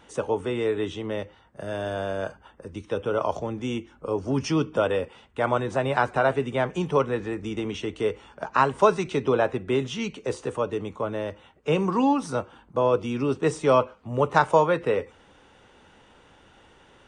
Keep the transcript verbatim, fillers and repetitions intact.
سقوه رژیم دیکتاتور آخوندی وجود داره. گمان زنی از طرف دیگه هم اینطور دیده میشه که الفاظی که دولت بلژیک استفاده میکنه امروز با دیروز بسیار متفاوته.